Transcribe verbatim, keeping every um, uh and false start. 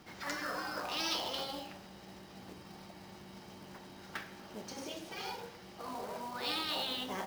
What does he say?